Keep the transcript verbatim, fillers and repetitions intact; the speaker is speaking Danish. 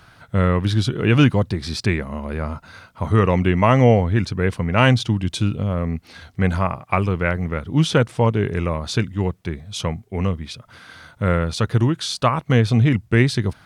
Øh, og, vi skal, og jeg ved godt, det eksisterer, og jeg har hørt om det i mange år, helt tilbage fra min egen studietid, øh, men har aldrig hverken været udsat for det, eller selv gjort det som underviser. Øh, så kan du ikke starte med sådan helt basic og